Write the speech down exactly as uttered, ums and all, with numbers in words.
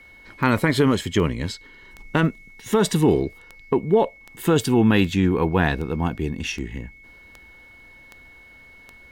Hannah, thanks very much for joining us. Um, first of all, what first of all made you aware that there might be an issue here?